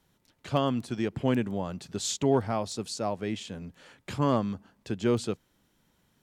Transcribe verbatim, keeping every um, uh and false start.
Come to the appointed one, to the storehouse of salvation. Come to Joseph.